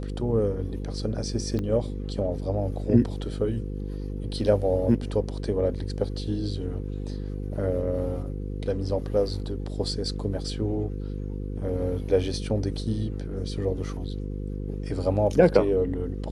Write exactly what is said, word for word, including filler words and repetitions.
plutôt euh, les personnes assez seniors qui ont vraiment un gros mm. portefeuille et qui là vont mm. plutôt apporter voilà, de l'expertise, euh, euh, de la mise en place de process commerciaux, euh, de la gestion d'équipe, euh, ce genre de choses. Et vraiment apporter euh, le, le